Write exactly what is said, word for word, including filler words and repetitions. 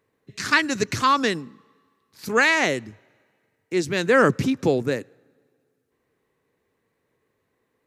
kind of the common thread is, man, there are people that